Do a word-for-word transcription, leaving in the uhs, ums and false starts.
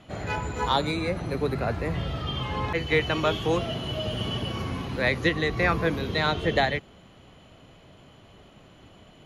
आ गई है, देखो दिखाते हैं गेट नंबर फोर। तो एग्जिट लेते हैं और फिर मिलते हैं आपसे डायरेक्ट।